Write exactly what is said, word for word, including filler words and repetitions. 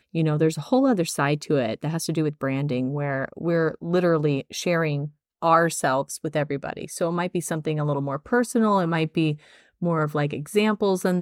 You know, there's a whole other side to it that has to do with branding where we're literally sharing ourselves with everybody. So it might be something a little more personal. It might be more of like examples and